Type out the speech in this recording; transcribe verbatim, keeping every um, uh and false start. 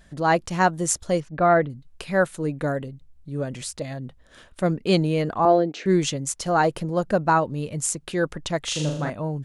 I'd like to have this place guarded, carefully guarded, you understand, from any and all intrusions till I can look about me and secure protection of my own.